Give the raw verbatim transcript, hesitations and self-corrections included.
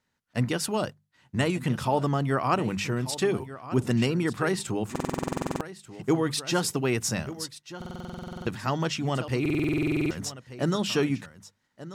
And guess what? Now you can call them on your auto insurance too with the Name Your Price tool. It works just the way it sounds. Of how much you want to pay, and they'll show you